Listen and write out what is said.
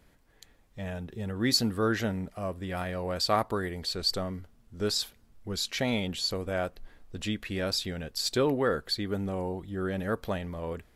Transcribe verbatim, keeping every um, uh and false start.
And in a recent version of the iOS operating system, this was changed so that the G P S unit still works even though you're in airplane mode,